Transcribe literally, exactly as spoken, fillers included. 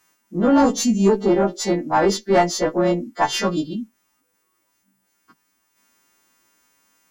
Nola utzi diote erortzen babespean zegoen Khaxoggiri?